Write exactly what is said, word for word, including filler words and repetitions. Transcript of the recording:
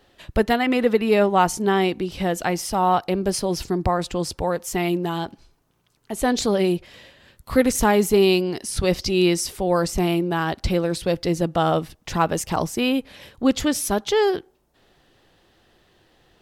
But then I made a video last night because I saw imbeciles from Barstool Sports saying that essentially criticizing Swifties for saying that Taylor Swift is above Travis Kelce, which was such a